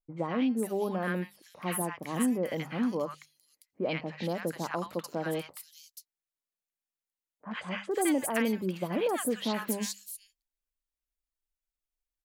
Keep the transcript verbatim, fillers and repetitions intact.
Sein Büro namens Casa Grande in Hamburg, wie ein verschnörkelter Ausdruck verrät. Was hast du denn mit einem Designer zu schaffen?